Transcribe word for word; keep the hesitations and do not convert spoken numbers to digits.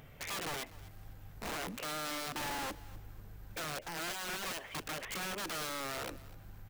firme, porque eh, había una situación de